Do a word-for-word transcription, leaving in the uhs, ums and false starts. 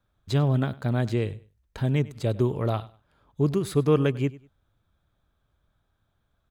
ᱡᱟᱣᱟᱱᱟᱜ ᱠᱟᱱᱟ ᱡᱮ ᱛᱷᱟᱹᱱᱤᱛ ᱡᱟᱹᱫᱩ ᱚᱲᱟᱜ ᱩᱫᱩᱜ ᱥᱚᱫᱚᱨ ᱞᱟᱹᱜᱤᱫ